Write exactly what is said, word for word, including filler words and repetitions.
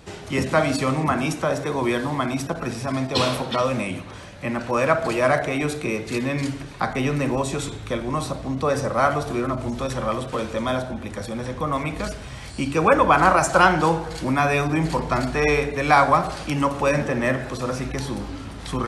Y esta visión humanista, este gobierno humanista, precisamente va enfocado en ello, en poder apoyar a aquellos que tienen aquellos negocios que algunos a punto de cerrarlos, estuvieron a punto de cerrarlos por el tema de las complicaciones económicas y que bueno, van arrastrando una deuda importante del agua y no pueden tener pues ahora sí que su,